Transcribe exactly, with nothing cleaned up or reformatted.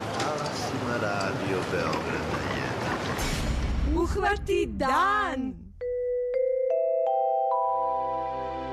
Prossima Radio Beograda jedan. Uhvati dan!